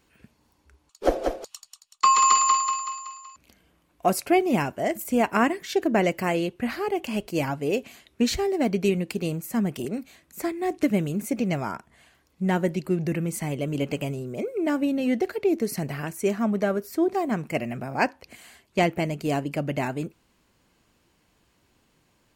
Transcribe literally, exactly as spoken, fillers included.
ඔස්ට්‍රේලියාව සිය ආරක්ෂක බලකායේ ප්‍රහාරක හැකියාවේ විශාල වැඩිදියුණු කිරීම සමගින් සන්නද්ධ වෙමින් සිටිනවා. නවදිගු දුරු මිසයිල මිලට ගැනීමෙන් නවීන යුද කටයුතු සඳහා සිය හමුදාව සූදානම් කරන බවත් යල්පැනගියාවි ගබඩාවෙන්